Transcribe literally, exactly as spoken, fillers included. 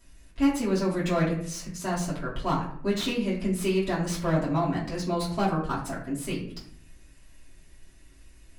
Patsy was overjoyed at the success of her plot, which she had conceived on the spur of the moment, as most clever plots are conceived.